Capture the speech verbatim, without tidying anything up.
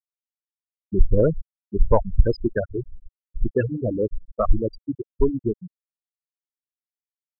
L'auteur, de forme presque carrée, se termine à l'est par une abside polygonale.